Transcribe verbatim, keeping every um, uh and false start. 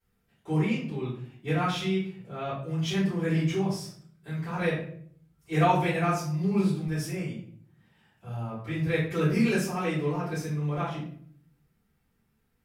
Corintul era și uh, un centru religios în care erau venerați mulți Dumnezei. Uh, printre clădirile sale idolatre se număra și